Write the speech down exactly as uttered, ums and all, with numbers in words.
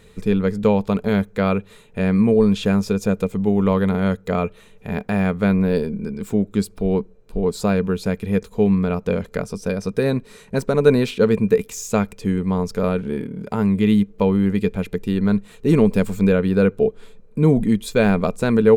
Tillväxtdatan ökar, eh, molntjänster et cetera för bolagen ökar, eh, även eh, fokus på på cybersäkerhet kommer att öka så att säga. Så att det är en, en spännande nisch. Jag vet inte exakt hur man ska angripa och ur vilket perspektiv, men det är ju någonting jag får fundera vidare på. Nog utsvävat. Sen vill jag